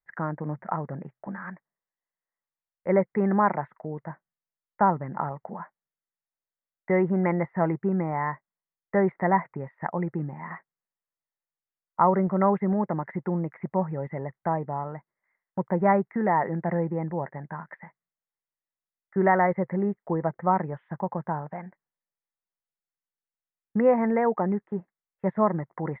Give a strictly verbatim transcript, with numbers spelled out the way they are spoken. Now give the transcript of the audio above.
kaantunut auton ikkunaan. Elettiin marraskuuta, talven alkua. Töihin mennessä oli pimeää, töistä lähtiessä oli pimeää. Aurinko nousi muutamaksi tunniksi pohjoiselle taivaalle, mutta jäi kylää ympäröivien vuorten taakse. Kyläläiset liikkuivat varjossa koko talven. Miehen leuka nyki ja sormet puristi